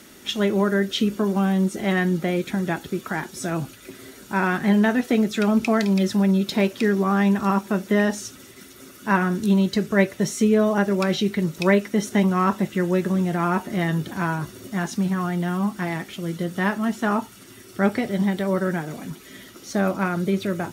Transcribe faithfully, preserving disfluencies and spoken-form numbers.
Actually ordered cheaper ones and they turned out to be crap. So, uh, and another thing that's real important is when you take your line off of this, um, you need to break the seal. Otherwise, you can break this thing off if you're wiggling it off. And uh, ask me how I know. I actually did that myself. Broke it and had to order another one. So um, these are about